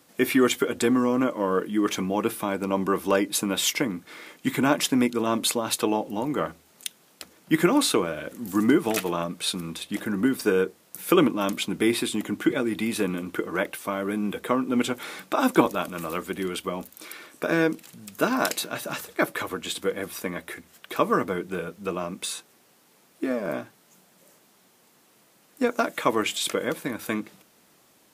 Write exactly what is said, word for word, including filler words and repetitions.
If you were to put a dimmer on it, or you were to modify the number of lights in this string, you can actually make the lamps last a lot longer. You can also uh, remove all the lamps, and you can remove the filament lamps and the bases, and you can put L E Ds in and put a rectifier in, a current limiter, but I've got that in another video as well. But um, that, I, th I think I've covered just about everything I could cover about the, the lamps. Yeah. Yeah, that covers just about everything, I think.